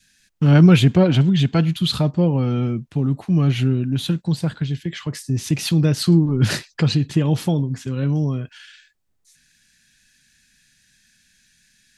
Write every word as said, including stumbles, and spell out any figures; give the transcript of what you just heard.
Ouais, moi, j'ai pas, j'avoue que j'ai pas du tout ce rapport. Euh, pour le coup, moi, je, le seul concert que j'ai fait, que je crois que c'était Section d'Assaut euh, quand j'étais enfant. Donc, c'est vraiment. euh,